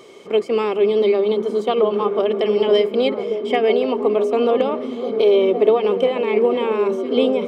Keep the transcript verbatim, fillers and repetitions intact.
La próxima reunión del Gabinete Social lo vamos a poder terminar de definir, ya venimos conversándolo, eh, pero bueno, quedan algunas líneas